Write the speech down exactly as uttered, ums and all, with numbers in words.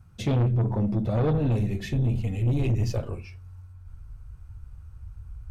por computadora en la Dirección de Ingeniería y Desarrollo.